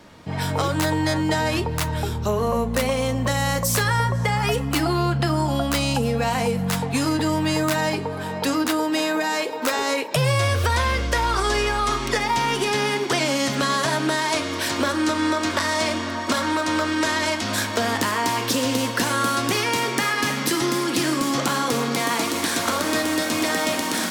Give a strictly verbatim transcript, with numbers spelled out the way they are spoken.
Oh, na na night, hoping that someday you do me right, you do me right, do do me right, right. Even though you're playing with my mind, my my my mind, my my my mind, but I keep coming back to you all night, all na na night.